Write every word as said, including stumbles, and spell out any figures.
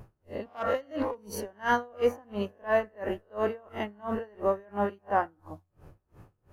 El papel del comisionado es administrar el territorio en nombre del gobierno británico.